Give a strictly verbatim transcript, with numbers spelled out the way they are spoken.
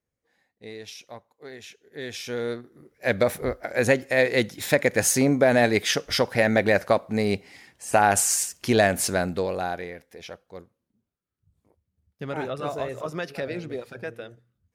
És, és, és ebbe, ez egy, egy fekete színben elég so, sok helyen meg lehet kapni százkilencven dollárért, és akkor... Ja, mert az, az, az, az, az megy kevésbé a fekete?